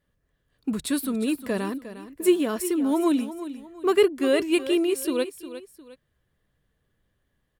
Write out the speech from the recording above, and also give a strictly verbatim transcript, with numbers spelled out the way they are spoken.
بہٕ چھس امید کران ز یہ آسہ معمولی مگر غیر یقینی صورت۔